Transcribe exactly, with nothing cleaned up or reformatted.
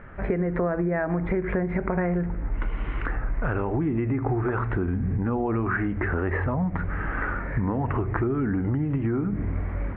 ¿Tiene todavía mucha influencia para él? Alors oui, les découvertes neurologiques récentes montrent que le milieu